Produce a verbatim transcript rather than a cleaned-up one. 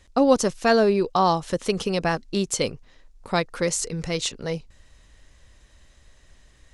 "Oh, what a fellow you are for thinking about eating," cried Chris impatiently.